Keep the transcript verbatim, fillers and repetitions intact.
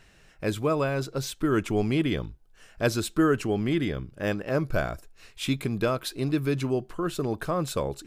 as well as a spiritual medium. As a spiritual medium, an empath, she conducts individual personal consults